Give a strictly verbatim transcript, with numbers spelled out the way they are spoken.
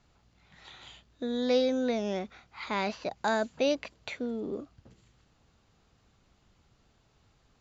Lily has a big toe.